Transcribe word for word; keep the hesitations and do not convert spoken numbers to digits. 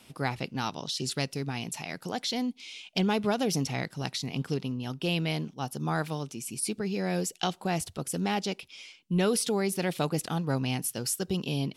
graphic novels. She's read through my entire collection and my brother's entire collection, including Neil Gaiman, lots of Marvel, D C superheroes, ElfQuest, books of magic, no stories that are focused on romance, though slipping in